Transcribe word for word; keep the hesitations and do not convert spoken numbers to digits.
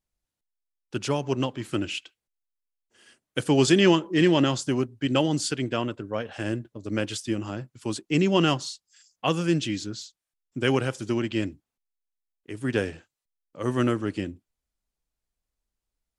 the job would not be finished. If it was anyone, anyone else, there would be no one sitting down at the right hand of the Majesty on high. If it was anyone else other than Jesus, they would have to do it again, every day, over and over again.